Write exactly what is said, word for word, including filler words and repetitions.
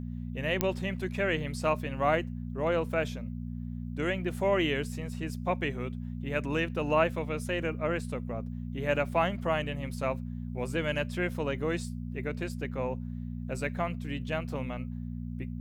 enabled him to carry himself in right, royal fashion. During the four years since his puppyhood, he had lived the life of a sated aristocrat. He had a fine pride in himself, was even a trifle egoist, egotistical as a country gentleman,